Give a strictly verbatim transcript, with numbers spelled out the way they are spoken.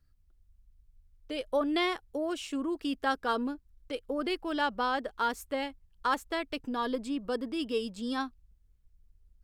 ते ओन्नै ओह् शुरू कीता कम्म ते ओह्दे कोला बाद आस्तै आस्तै टेक्नोलाजी बधदी गेई जि'यां